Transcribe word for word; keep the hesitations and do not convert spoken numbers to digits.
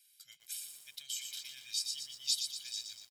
Comme étant supprimé investi ministre-président.